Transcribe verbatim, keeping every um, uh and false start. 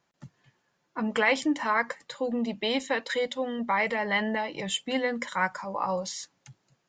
Am gleichen Tag trugen die B-Vertretungen beider Länder ihr Spiel in Krakau aus.